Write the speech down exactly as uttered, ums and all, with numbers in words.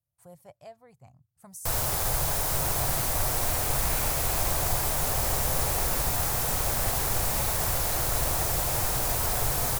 with everything from